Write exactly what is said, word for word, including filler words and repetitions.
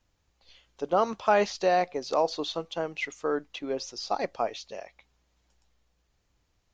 The NumPy stack is also sometimes referred to as the SciPy stack.